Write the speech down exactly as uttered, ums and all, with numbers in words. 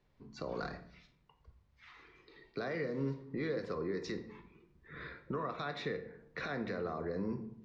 走来。来人越走越近，努尔哈赤看着老人